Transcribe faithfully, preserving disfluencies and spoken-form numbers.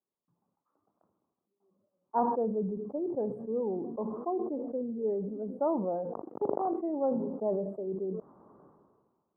After the dictator's rule of forty-three years was over, the country was devastated.